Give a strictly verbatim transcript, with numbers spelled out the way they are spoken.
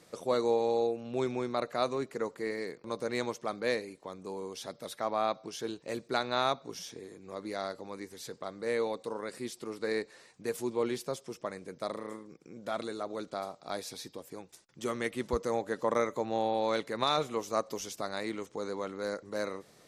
Juego muy muy marcado y creo que no teníamos plan B, y cuando se atascaba pues el, el plan A, pues eh, no había, como dices, ese plan B o otros registros de, de futbolistas pues para intentar darle la vuelta a esa situación. Yo en mi equipo tengo que correr como el que más, los datos están ahí, los puede volver, ver